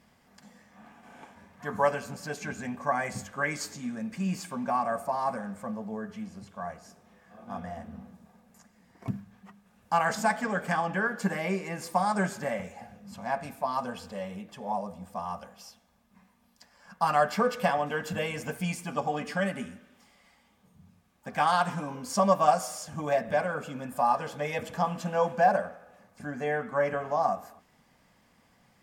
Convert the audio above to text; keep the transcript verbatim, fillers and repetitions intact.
Dear brothers and sisters in Christ, grace to you and peace from God our Father and from the Lord Jesus Christ. Amen. On our secular calendar, today is Father's Day. So happy Father's Day to all of you fathers. On our church calendar, today is the Feast of the Holy Trinity, the God whom some of us who had better human fathers may have come to know better through their greater love.